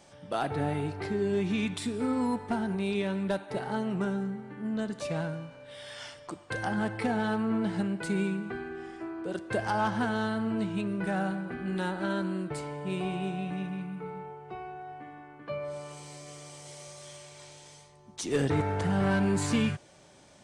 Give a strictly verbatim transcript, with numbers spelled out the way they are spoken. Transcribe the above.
Badai kehidupan yang datang menerjang, ku takkan henti bertahan hingga nanti. Jeritan si